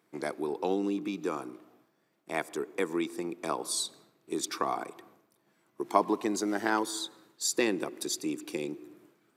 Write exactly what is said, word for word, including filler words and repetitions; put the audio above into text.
That will only be done after everything else is tried. Republicans in the House, stand up to Steve King.